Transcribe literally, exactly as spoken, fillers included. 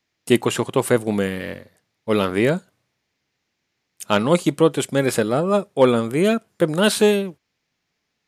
και είκοσι οκτώ φεύγουμε Ολλανδία. Αν όχι οι πρώτες μέρες Ελλάδα, Ολλανδία πρέπει να είσαι